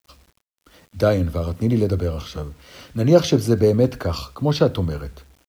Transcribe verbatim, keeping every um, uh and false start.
די, ענבר, תני לי לדבר עכשיו. נניח שזה באמת כך, כמו שאת אומרת.